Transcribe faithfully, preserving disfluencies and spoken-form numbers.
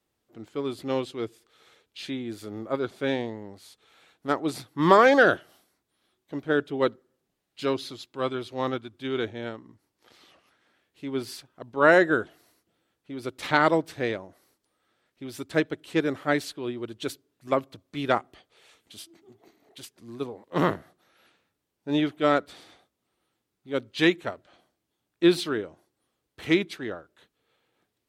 and fill his nose with cheese and other things. And that was minor compared to what Joseph's brothers wanted to do to him. He was a bragger. He was a tattletale. He was the type of kid in high school you would have just loved to beat up. Just, just a little. Uh. Then you've got, you got Jacob, Israel, patriarch,